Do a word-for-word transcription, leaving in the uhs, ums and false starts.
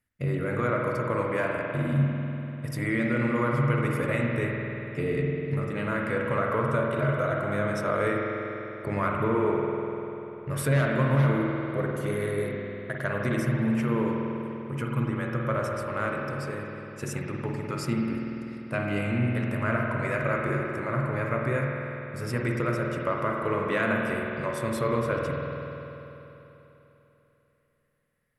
Eh, yo vengo de la costa colombiana y estoy viviendo en un lugar súper diferente que no tiene nada que ver con la costa y la verdad la comida me sabe como algo, no sé, algo nuevo porque acá no utilizan mucho, muchos condimentos para sazonar, entonces se siente un poquito simple. También el tema de las comidas rápidas, el tema de las comidas rápidas, no sé si has visto las salchipapas colombianas que no son solo salchipapas.